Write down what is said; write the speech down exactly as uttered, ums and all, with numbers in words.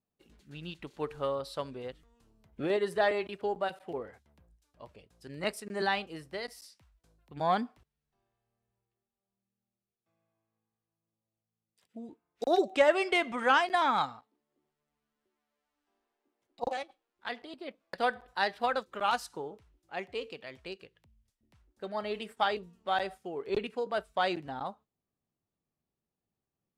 we need to put her somewhere. Where is that eighty-four by four? Okay, so next in the line is this. Come on. Who? Oh, Kevin De Bruyne. Okay, I'll take it. I thought I thought of Carrasco. I'll take it. I'll take it. Come on, eighty-five by four. eighty-four by five now.